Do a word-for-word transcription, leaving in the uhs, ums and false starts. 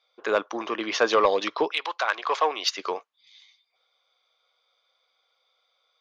dal punto di vista geologico e botanico-faunistico.